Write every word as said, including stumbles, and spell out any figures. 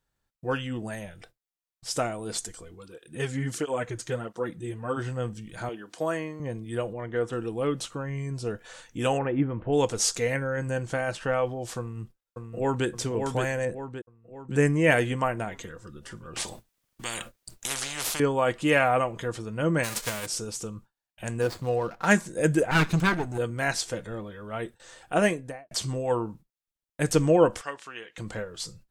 where you land stylistically with it. If you feel like it's going to break the immersion of how you're playing and you don't want to go through the load screens, or you don't want to even pull up a scanner and then fast travel from, from orbit from to orbit, a planet, orbit, orbit, then yeah, you might not care for the traversal. But if you feel like, yeah, I don't care for the No Man's Sky system, and this more, I I compared it to Mass Effect earlier, right? I think that's more, it's a more appropriate comparison.